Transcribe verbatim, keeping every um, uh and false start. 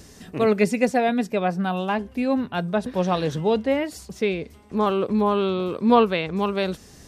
Però el que sí que sabem és que vas anar al Lactium, et vas posar les botes... Sí, molt, molt, molt bé, molt bé els